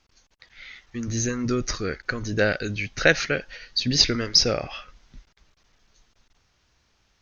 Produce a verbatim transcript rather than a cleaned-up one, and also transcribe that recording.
Une dizaine d'autres candidats du trèfle subissent le même sort.